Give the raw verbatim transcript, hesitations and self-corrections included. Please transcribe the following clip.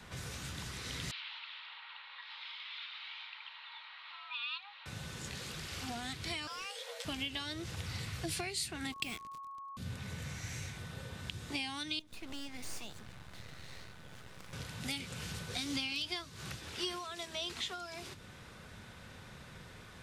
What? How? Put it on the first one again. They all need to be the same. There, and there you go. You want to make sure